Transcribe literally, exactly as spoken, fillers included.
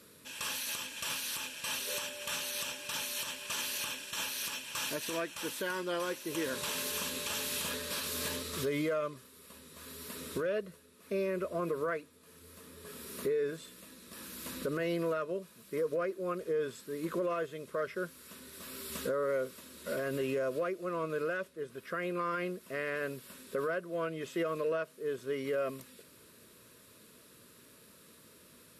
That's like the sound I like to hear. The um, red hand on the right is the main level. The white one is the equalizing pressure. There are, and the uh, white one on the left is the train line, and the red one you see on the left is the um,